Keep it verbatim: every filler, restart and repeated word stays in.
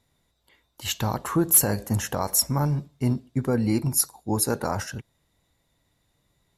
Die Statue zeigt den Staatsmann in überlebensgroßer Darstellung.